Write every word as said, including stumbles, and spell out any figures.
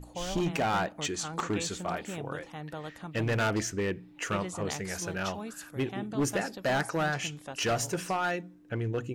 he got just crucified for it. And then obviously they had Trump hosting S N L. I mean, was that backlash justified? I mean, looking